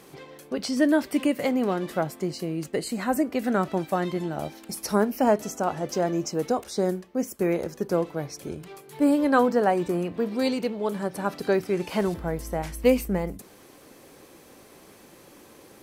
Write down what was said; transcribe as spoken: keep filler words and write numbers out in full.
which is enough to give anyone trust issues, but she hasn't given up on finding love. It's time for her to start her journey to adoption with Spirit of the Dog Rescue. Being an older lady, we really didn't want her to have to go through the kennel process. This meant